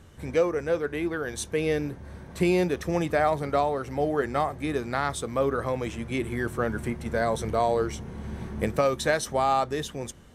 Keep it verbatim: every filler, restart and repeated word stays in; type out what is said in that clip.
You can go to another dealer and spend ten to twenty thousand dollars more and not get as nice a motorhome as you get here for under fifty thousand dollars. And folks, that's why this one's